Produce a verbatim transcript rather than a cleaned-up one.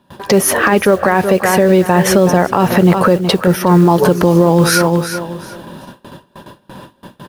This hydrographic survey vessels are often equipped to perform multiple roles.